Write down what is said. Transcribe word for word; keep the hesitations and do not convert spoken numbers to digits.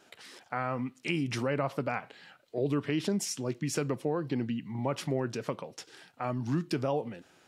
Um, age right off the bat. Older patients, like we said before, going to be much more difficult. Um, root development.